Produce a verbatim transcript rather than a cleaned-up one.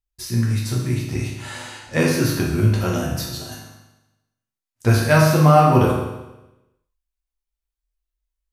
Ist ihm nicht so wichtig. Er ist es gewöhnt, allein zu sein. Das erste Mal wurde